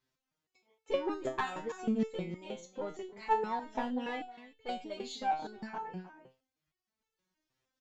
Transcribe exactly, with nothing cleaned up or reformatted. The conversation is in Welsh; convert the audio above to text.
Dim ond aros i ni fynd nes bod y canolfannau pleidleisio yn cael eu hau.